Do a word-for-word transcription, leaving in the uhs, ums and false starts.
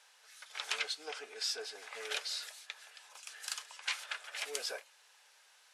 There's nothing it says in here. It's, where's that